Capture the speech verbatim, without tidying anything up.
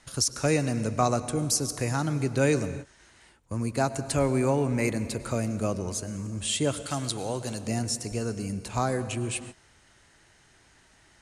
Chizkayanim, the Balaturm says, Kohanim Gedolim. When we got the Torah, we all were made into Kohen Gadol's, and when Mashiach comes, we're all going to dance together, the entire Jewish